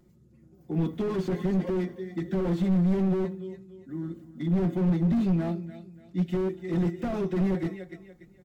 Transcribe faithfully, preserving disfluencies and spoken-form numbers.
Como toda esa gente que estaba allí viviendo, vivía en forma indigna y que el Estado tenía que